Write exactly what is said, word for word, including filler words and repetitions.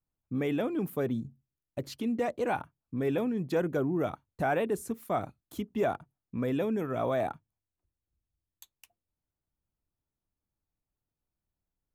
mai launin fari a cikin da'ira mai launin jar garura tare da siffa kifiya mai launin rawaya.